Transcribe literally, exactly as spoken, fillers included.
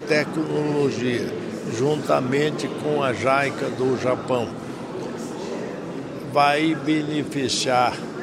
tecnologia, juntamente com a JICA do Japão, vai beneficiar